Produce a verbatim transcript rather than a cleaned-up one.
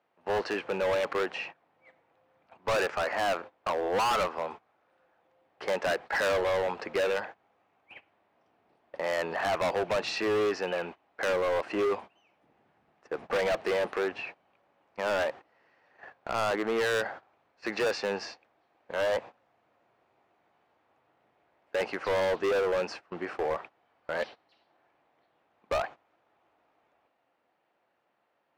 voltage but no amperage. But if I have a lot of them, can't I parallel them together and have a whole bunch series and then parallel a few to bring up the amperage? Alright, uh, give me your suggestions. Alright, thank you for all the other ones from before. Alright.